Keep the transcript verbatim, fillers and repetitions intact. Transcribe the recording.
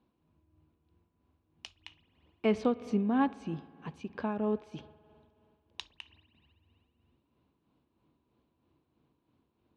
Èso tìmáàtì àti kárọ́ọ̀tì.